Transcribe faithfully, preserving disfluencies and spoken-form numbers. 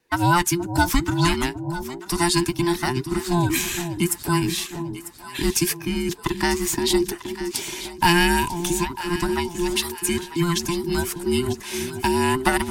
Ótimo, qual foi o problema? Toda a gente aqui na rádio provou. E depois eu tive que ir para casa sem gente. Ah, quiser, também quisemos dizer, eu hoje tenho de novo comigo. Ah, Bárbara.